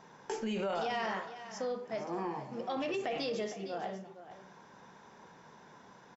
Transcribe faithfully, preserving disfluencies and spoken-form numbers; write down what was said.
Liver. Yeah. So, oh. Or maybe fatty is just liver. I don't know.